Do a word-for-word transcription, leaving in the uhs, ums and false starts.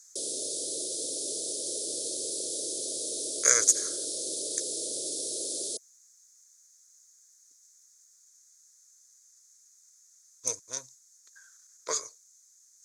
Evet. Hı hı. Bak